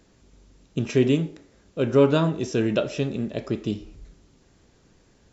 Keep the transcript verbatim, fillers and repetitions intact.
In trading, a drawdown is a reduction in equity.